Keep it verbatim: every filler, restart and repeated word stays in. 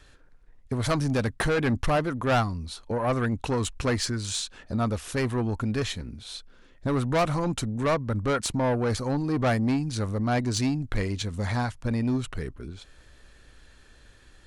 It was something that occurred in private grounds or other enclosed places and under favorable conditions, and it was brought home to Grubb and Bert Smallways only by means of the magazine page of the halfpenny newspapers.